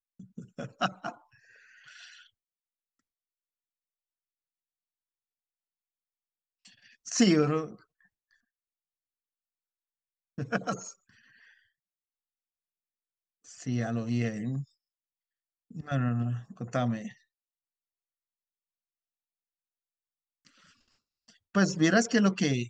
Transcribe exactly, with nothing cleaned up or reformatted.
Sí, bro. Sí, a lo bien. No, no, no, contame. Pues vieras que lo que,